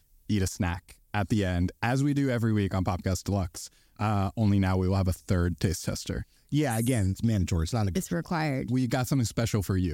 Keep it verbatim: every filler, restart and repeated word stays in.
eat a snack at the end, as we do every week on Popcast Deluxe. Uh, only now we will have a third taste tester. Yeah, again, it's mandatory. It's not a... It's required. We got something special for you.